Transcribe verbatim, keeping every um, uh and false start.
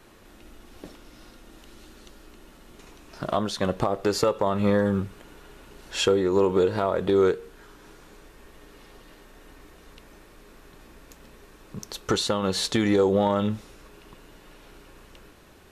I'm just going to pop this up on here and show you a little bit how I do it. It's PreSonus Studio One.